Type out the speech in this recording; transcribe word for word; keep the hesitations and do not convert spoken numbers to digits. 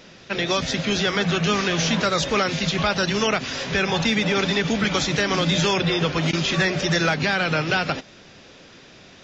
Negozi chiusi a mezzogiorno e uscita da scuola anticipata di un'ora per motivi di ordine pubblico. Si temono disordini dopo gli incidenti della gara d'andata.